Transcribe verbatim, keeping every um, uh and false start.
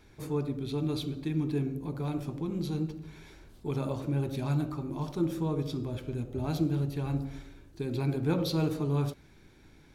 vor, die besonders mit dem und dem Organ verbunden sind. Oder auch Meridiane kommen auch dann vor, wie zum Beispiel der Blasenmeridian, der entlang der Wirbelsäule verläuft.